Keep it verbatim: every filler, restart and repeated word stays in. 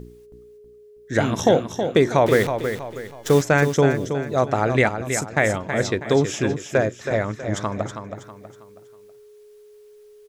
然后背靠背，周三周五要打两次太阳，而且都是在太阳主场打。